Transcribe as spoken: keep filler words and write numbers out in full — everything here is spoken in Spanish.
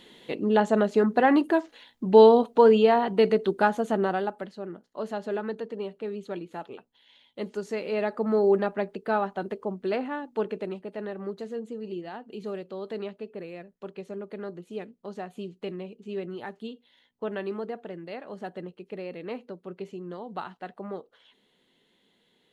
En la sanación pránica, vos podías desde tu casa sanar a la persona, o sea, solamente tenías que visualizarla. Entonces era como una práctica bastante compleja porque tenías que tener mucha sensibilidad y sobre todo tenías que creer, porque eso es lo que nos decían. O sea, si tenés, si venís aquí con ánimos de aprender, o sea, tenés que creer en esto, porque si no, vas a estar como